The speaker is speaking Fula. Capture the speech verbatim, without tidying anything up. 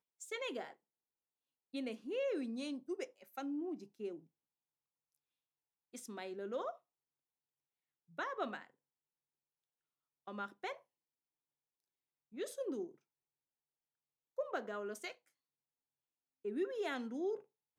Sénégal ina heewi ñeeñɗuɓe e fannuuji keewɗi. Ismaïla Lo, Baaba Maal, Omar Pène, Youssou Ndour, Coumba Gawlo Seck e Wiwiane Ndour